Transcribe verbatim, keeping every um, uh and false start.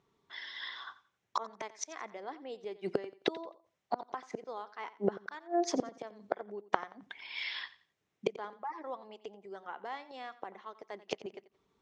Konteksnya adalah meja juga itu lepas gitu loh, kayak bahkan semacam perebutan. Ditambah ruang meeting juga nggak banyak, padahal kita dikit-dikit